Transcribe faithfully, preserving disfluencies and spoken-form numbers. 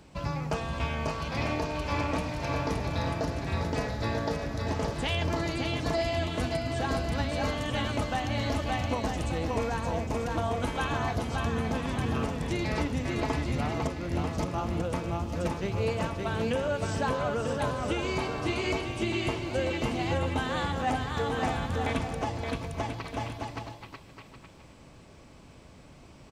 Today I find no sorrow, deep, deep, deep, looking at my back.